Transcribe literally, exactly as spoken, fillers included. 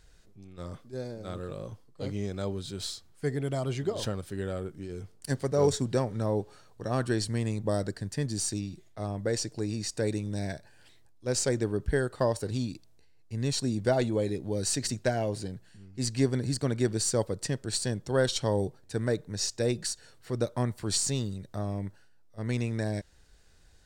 No, yeah, not at all. Okay. Again, that was just figuring it out as you go. Trying to figure it out, yeah. And for those yeah. who don't know what Andre's meaning by the contingency, um, basically he's stating that, let's say the repair cost that he initially evaluated was sixty thousand dollars. Mm-hmm. He's given he's going to give himself a ten percent threshold to make mistakes for the unforeseen, um, uh, meaning that